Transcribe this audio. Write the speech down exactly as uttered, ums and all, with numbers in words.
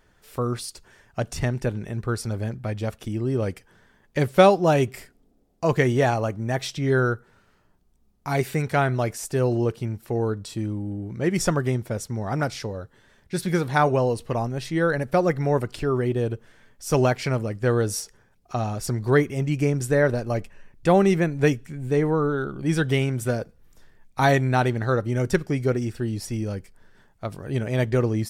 first attempt at an in-person event by Jeff Keighley. Like, it felt like, okay, yeah, like next year, I think I'm like still looking forward to maybe Summer Game Fest more. I'm not sure, just because of how well it was put on this year. And it felt like more of a curated selection of like, there was uh, some great indie games there that like don't even, they, they were, these are games that I had not even heard of. You know, typically you go to E three, you see like, you know, anecdotally,